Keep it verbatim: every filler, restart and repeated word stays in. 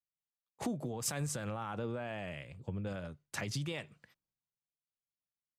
护国三神啦，对不对？我们的台积电，